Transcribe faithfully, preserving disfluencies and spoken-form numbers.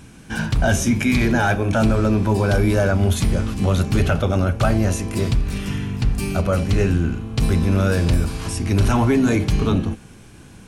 Así que nada, contando, hablando un poco de la vida de la música. Voy a estar tocando en España, así que a partir del veintinueve de enero. Así que nos estamos viendo ahí pronto.